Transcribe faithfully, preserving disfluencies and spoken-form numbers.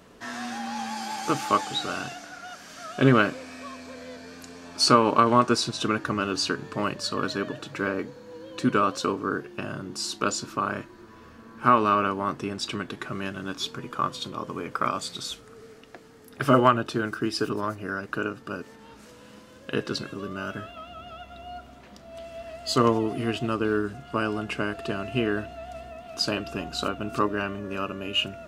The fuck was that? Anyway, so I want this instrument to come in at a certain point, so I was able to drag two dots over and specify how loud I want the instrument to come in, and it's pretty constant all the way across. Just if I wanted to increase it along here, I could have, but it doesn't really matter. So here's another violin track down here. Same thing, so I've been programming the automation.